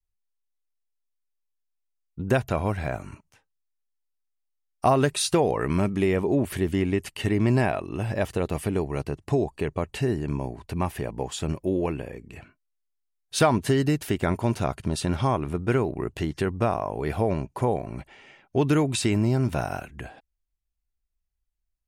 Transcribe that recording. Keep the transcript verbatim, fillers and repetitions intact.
Detta har hänt. Alex Storm blev ofrivilligt kriminell efter att ha förlorat ett pokerparti mot maffiabossen Oleg. Samtidigt fick han kontakt med sin halvbror Peter Bao i Hongkong och drogs in i en värld